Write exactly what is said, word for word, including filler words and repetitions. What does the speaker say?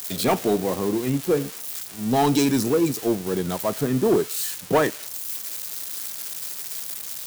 jump over a hurdle, and he couldn't elongate his legs over it enough. I couldn't do it. But